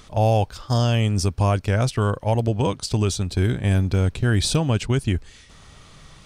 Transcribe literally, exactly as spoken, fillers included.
all kinds of podcasts or Audible books to listen to and uh, carry so much with you.